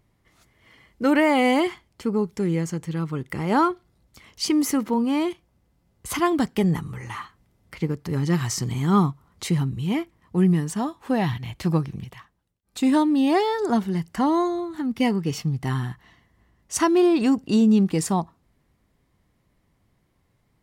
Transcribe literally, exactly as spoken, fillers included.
노래 두 곡도 이어서 들어볼까요? 심수봉의 사랑밖엔 난 몰라. 그리고 또 여자 가수네요. 주현미의 울면서 후회하네 두 곡입니다. 주현미의 러브레터 함께하고 계십니다. 삼일육이 님께서